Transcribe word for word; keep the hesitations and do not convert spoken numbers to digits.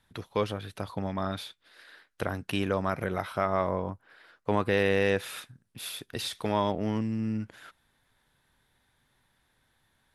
tus cosas, estás como más tranquilo, más relajado, como que pf, es es como un